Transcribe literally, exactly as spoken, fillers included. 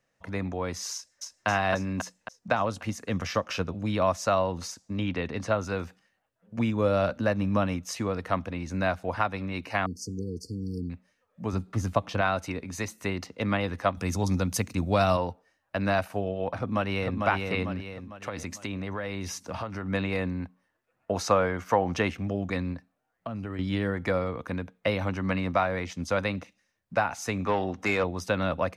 invoice. And that was a piece of infrastructure that we ourselves needed in terms of we were lending money to other companies, and therefore having the accounts in real time was a piece of functionality that existed in many of the companies, wasn't done particularly well, and therefore put money in. Money back in, money in twenty sixteen, money. They raised one hundred million or so from J P Morgan under a year ago, a kind of eight hundred million valuation. So I think that single deal was done at like